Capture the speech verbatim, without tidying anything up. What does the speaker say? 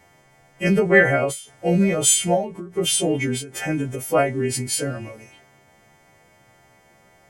In the warehouse, only a small group of soldiers attended the flag-raising ceremony.